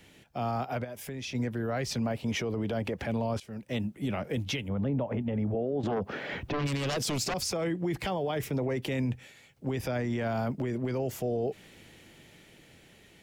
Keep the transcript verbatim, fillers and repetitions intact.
uh, about finishing every race and making sure that we don't get penalised for, and, you know, and genuinely not hitting any walls or doing any of that sort of stuff. So we've come away from the weekend with a uh, with with all four